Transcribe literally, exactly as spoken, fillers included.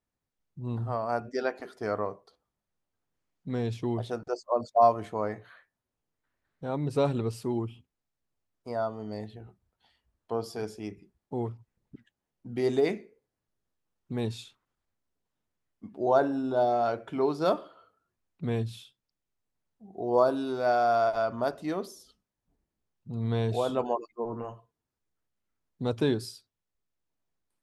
مم. اه هدي لك اختيارات ماشي قول. عشان ده سؤال صعب شوية. يا عم سهل بس قول. يا عم ماشي. بص يا سيدي، قول. بيليه ماشي. ولا كلوزا ماشي. ولا ماتيوس ماشي. ولا مارادونا؟ ماتيوس.